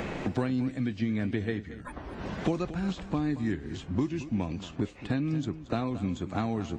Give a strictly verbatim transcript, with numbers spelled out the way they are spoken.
brain imaging and behavior. For the past five years, Buddhist monks with tens of thousands of hours of